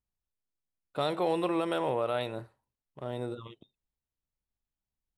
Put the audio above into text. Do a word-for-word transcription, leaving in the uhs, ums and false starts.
Kanka Onur'la Memo var aynı. Aynı devam.